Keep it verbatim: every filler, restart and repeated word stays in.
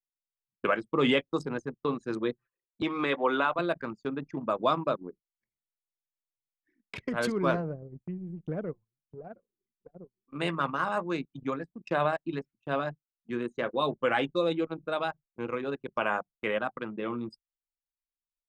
de varios proyectos en ese entonces, güey, y me volaba la canción de Chumbawamba, güey. Qué chulada, güey. Sí, sí, claro, claro, claro. Me mamaba, güey, y yo la escuchaba y la escuchaba, yo decía, wow, pero ahí todavía yo no entraba en el rollo de que para querer aprender un